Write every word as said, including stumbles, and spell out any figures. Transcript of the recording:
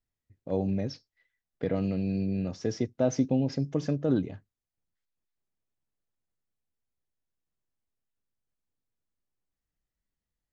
o un mes, pero no, no sé si está así como cien por ciento al día.